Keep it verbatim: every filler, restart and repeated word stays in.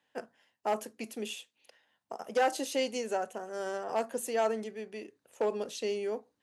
Heh, artık bitmiş. A gerçi şey değil zaten, eee, arkası yarın gibi bir forma şeyi yok.